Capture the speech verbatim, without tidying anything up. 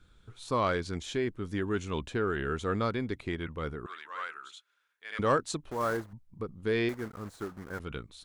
Size and shape of the original terriers are not indicated by the early writers, and art supplies but vague and uncertain evidence.